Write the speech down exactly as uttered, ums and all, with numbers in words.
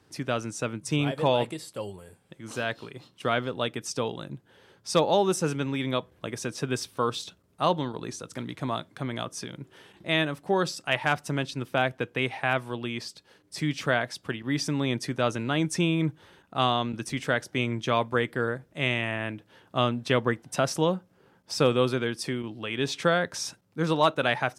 twenty seventeen Drive called... Drive It Like It's Stolen. Exactly. Drive It Like It's Stolen. So all this has been leading up, like I said, to this first album release that's going to be come out, coming out soon. And of course, I have to mention the fact that they have released two tracks pretty recently in two thousand nineteen. Um, the two tracks being Jawbreaker and um, Jailbreak the Tesla. So those are their two latest tracks. There's a lot that I have